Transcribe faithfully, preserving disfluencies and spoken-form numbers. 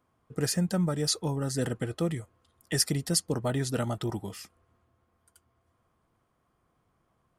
Se presentan varias obras de repertorio, escritas por varios dramaturgos.